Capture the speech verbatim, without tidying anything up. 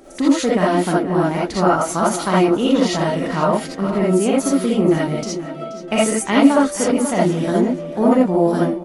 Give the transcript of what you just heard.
Duschregal von Urvector aus rostfreiem Edelstahl gekauft und bin sehr zufrieden damit. Es ist einfach zu installieren, ohne Bohren.